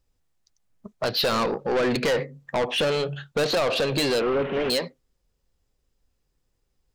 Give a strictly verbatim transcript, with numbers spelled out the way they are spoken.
अच्छा, वर्ल्ड के ऑप्शन, वैसे ऑप्शन की जरूरत नहीं है।